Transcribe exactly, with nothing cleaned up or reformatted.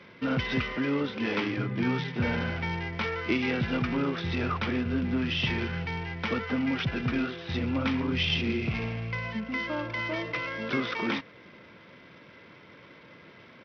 пятнадцать плюс для ее бюста. И я забыл всех предыдущих, потому что бюст всемогущий. Тусклый